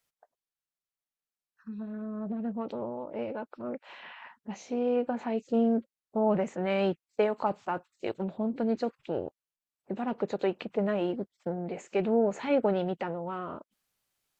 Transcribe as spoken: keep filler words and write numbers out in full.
ああ、なるほど。映画館。私が最近、そうですね、行ってよかったっていうか、もう本当にちょっと、しばらくちょっと行けてないんですけど、最後に見たのが、